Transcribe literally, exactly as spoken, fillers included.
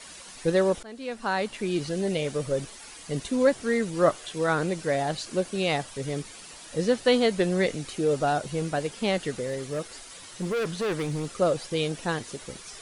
for there were plenty of high trees in the neighborhood, and two or three rooks were on the grass looking after him, as if they had been written to about him by the Canterbury rooks, and were observing him closely in consequence.